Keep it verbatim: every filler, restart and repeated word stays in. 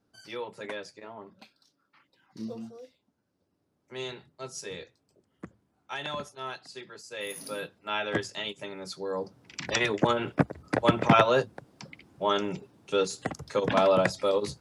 Fuel to get us going. Hopefully. I mean, let's see. I know it's not super safe, but neither is anything in this world. Maybe one, one pilot, one just co-pilot, I suppose.